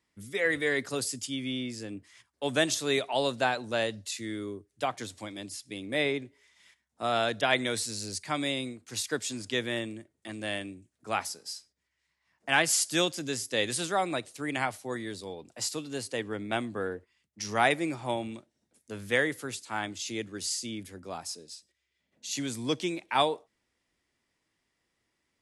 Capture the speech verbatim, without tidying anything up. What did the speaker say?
very, very close to T Vs. And eventually all of that led to doctor's appointments being made, uh, diagnosis is coming, prescriptions given, and then glasses. And I still to this day, this was around like three and a half, four years old. I still to this day remember driving home the very first time she had received her glasses. She was looking out